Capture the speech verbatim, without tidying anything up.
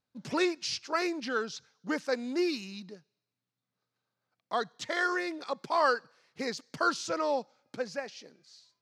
complete strangers with a need are tearing apart his personal possessions.